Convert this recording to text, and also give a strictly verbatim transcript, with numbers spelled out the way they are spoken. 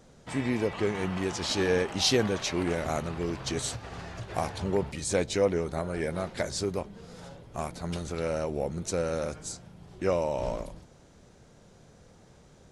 距离的跟 N B A 这些一线的球员啊能够接触，啊，通过比赛交流，他们也能感受到，啊，他们这个我们这要。